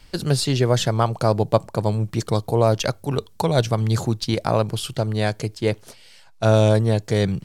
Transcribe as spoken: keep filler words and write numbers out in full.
Povedzme si, že vaša mamka alebo babka vám upiekla koláč a koláč vám nechutí, alebo sú tam nejaké tie uh, nejaké